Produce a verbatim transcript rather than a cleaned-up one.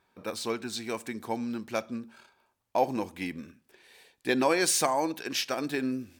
Das sollte sich auf den kommenden Platten auch noch geben. Der neue Sound entstand in